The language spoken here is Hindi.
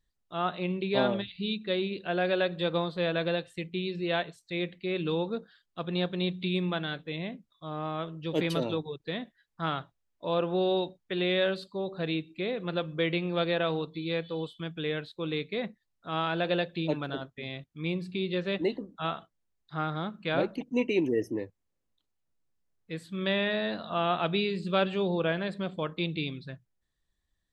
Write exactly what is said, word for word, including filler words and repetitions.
आ, इंडिया में हाँ ही कई अलग अलग जगहों से, अलग अलग सिटीज या स्टेट के लोग अपनी अपनी टीम बनाते हैं, आ, जो फेमस अच्छा। लोग होते हैं। हाँ, और वो प्लेयर्स को खरीद के, मतलब बिडिंग वगैरह होती है तो उसमें प्लेयर्स को लेके अलग अलग टीम अच्छा बनाते अच्छा। हैं, मींस कि जैसे नहीं तो आ, हाँ हाँ, क्या? भाई कितनी टीम्स है इसमें? इसमें आ, अभी इस बार जो हो रहा है ना, इसमें फोर्टीन टीम्स हैं।